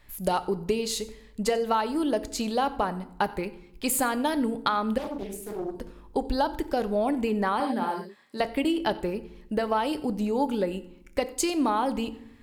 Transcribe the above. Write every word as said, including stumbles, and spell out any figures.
ਦਾ ਉਦੇਸ਼ ਜਲਵਾਯੂ ਲਕਚੀਲਾਪਨ ਅਤੇ ਕਿਸਾਨਾਂ ਨੂੰ ਆਮਦਨ ਦੇ ਸਰੋਤ ਉਪਲਬਧ ਕਰਵਾਉਣ ਦੇ ਨਾਲ ਨਾਲ ਲੱਕੜੀ ਅਤੇ ਦਵਾਈ ਉਦਯੋਗ ਲਈ ਕੱਚੇ ਮਾਲ ਦੀ